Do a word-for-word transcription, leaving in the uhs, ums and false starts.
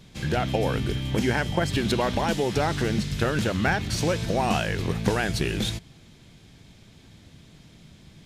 Org. When you have questions about Bible doctrines, turn to Matt Slick Live for answers.